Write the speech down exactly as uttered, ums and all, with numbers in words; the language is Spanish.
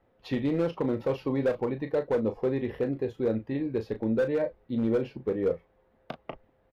Chirinos comenzó su vida política cuando fue dirigente estudiantil de secundaria y nivel superior.